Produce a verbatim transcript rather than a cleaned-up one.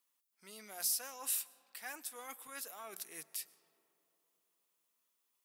Me myself can't work without it.